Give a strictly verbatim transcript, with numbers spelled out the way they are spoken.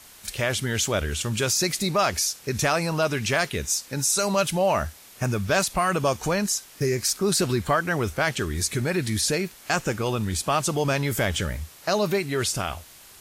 Cashmere sweaters from just sixty bucks, Italian leather jackets, and so much more. And the best part about Quince, they exclusively partner with factories committed to safe, ethical, and responsible manufacturing. Elevate your style